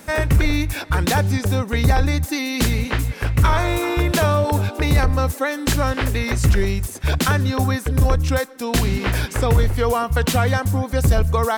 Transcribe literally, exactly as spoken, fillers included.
be, and that is the reality. I know me and my friends run these streets, and you is no threat to we. So if you want to try and prove yourself, go right.